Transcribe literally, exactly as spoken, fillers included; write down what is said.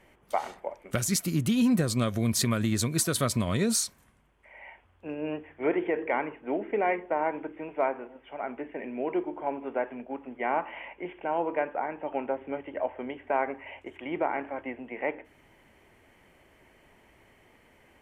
beantworten. Was ist die Idee hinter so einer Wohnzimmerlesung? Ist das was Neues? Würde ich jetzt gar nicht so vielleicht sagen, beziehungsweise es ist schon ein bisschen in Mode gekommen, so seit einem guten Jahr. Ich glaube ganz einfach, und das möchte ich auch für mich sagen, ich liebe einfach diesen direkten